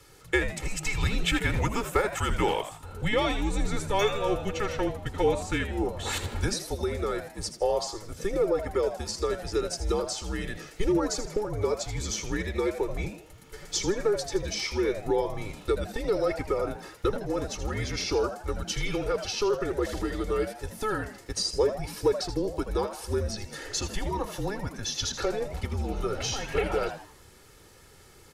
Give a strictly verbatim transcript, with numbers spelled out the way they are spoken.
And tasty lean chicken with the fat trimmed off. We are using this knife in our butcher shop because they works. This fillet knife is awesome. The thing I like about this knife is that it's not serrated. You know why it's important not to use a serrated knife on meat? Serrated knives tend to shred raw meat. Now the thing I like about it, number one, it's razor sharp. Number two, you don't have to sharpen it like a regular knife. And third, it's slightly flexible but not flimsy. So if you want to fillet with this, just cut it and give it a little nudge. Like that.